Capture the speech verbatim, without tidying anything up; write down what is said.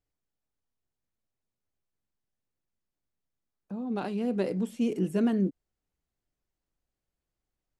اه، ما هي بقى- بصي الزمن.